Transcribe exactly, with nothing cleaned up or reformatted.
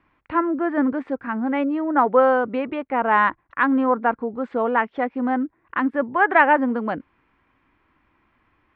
थाम गोजोन गोसोखांहोनायनि उनावबो बे बेकारआ आंनि अर्डारखौ गोसोआव लाखियाखैमोन। आं जोबोद रागा जोंदोंमोन।